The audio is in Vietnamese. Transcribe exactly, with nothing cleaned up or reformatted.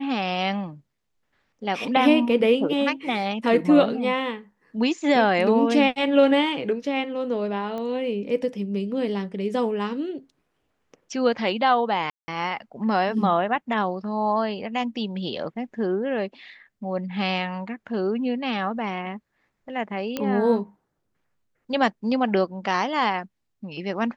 Hàng là cũng đang Ê, cái đấy thử nghe thách nè, thời kiểu mới thượng nè. nha. Quý Cái giời đúng ơi. trend luôn ấy, đúng trend luôn rồi bà ơi. Ê, tôi thấy mấy người làm cái đấy giàu lắm. Chưa thấy đâu bà, cũng mới mới bắt đầu thôi, nó đang tìm hiểu các thứ rồi, nguồn hàng các thứ như nào á bà. Thế là thấy ờ, Ồ, nhưng mà nhưng mà được cái là nghỉ việc văn